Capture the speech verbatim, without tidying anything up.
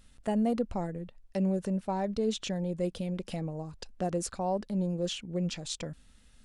Then they departed, and within five days' journey they came to Camelot, that is called in English Winchester.